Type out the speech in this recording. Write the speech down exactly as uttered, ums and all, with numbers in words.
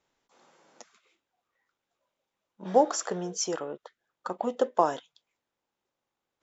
бокс комментирует какой то парень